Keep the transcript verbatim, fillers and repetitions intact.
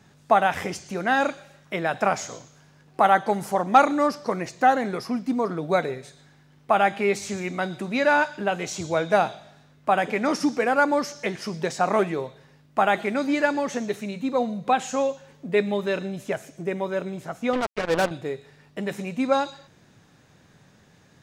para gestionar el atraso, para conformarnos con estar en los últimos lugares, para que se mantuviera la desigualdad, para que no superáramos el subdesarrollo, para que no diéramos, en definitiva, un paso de, moderniza- de modernización hacia adelante. En definitiva,